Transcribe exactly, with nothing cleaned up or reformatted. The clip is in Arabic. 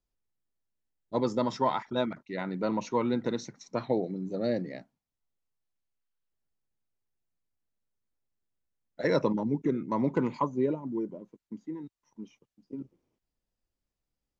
اه بس ده مشروع احلامك يعني، ده المشروع اللي انت نفسك تفتحه من زمان يعني. ايوه طب ما ممكن، ما ممكن الحظ يلعب ويبقى في ال خمسين الناس مش في ال خمسين.